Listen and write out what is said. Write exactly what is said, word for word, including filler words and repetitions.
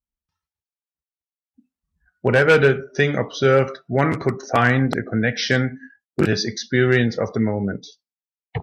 Whatever the thing observed, one could find a connection with his experience of the moment.